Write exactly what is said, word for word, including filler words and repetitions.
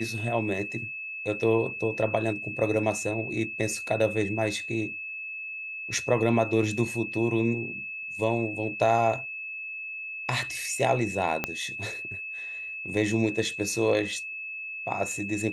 Isso realmente. Eu tô, tô trabalhando com programação e penso cada vez mais que os programadores do futuro n- vão vão estar artificializados. Vejo muitas pessoas, ah, se